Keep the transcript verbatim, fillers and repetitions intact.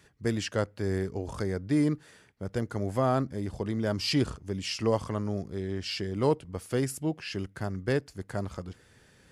בלשכת עורכי הדין, ואתם כמובן יכולים להמשיך ולשלוח לנו שאלות בפייסבוק של כאן ב' וכאן חדשות.